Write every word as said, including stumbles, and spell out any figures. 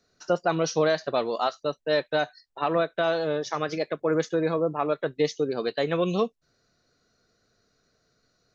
আস্তে আস্তে আমরা সরে আসতে পারবো, আস্তে আস্তে একটা ভালো একটা আহ, সামাজিক একটা পরিবেশ তৈরি হবে, ভালো একটা দেশ তৈরি হবে, তাই না বন্ধু?